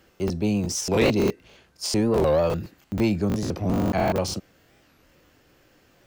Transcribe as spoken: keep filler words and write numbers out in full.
is being slated to uh, be going to Japan at WrestleMania.